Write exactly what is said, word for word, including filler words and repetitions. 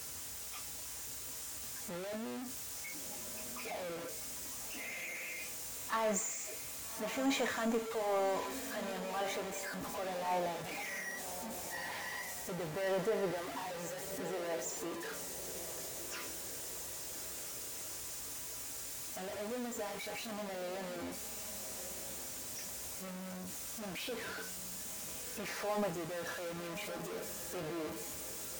אז לפי מה שהכנתי פה, אני אמורה לשבת איתכם כל הלילה, לדבר את זה, וגם אז זה לא יספיק. אבל איזה מזל שאפשר מלא לנו. ונמשיך לפרום את זה דרך הימים של זה.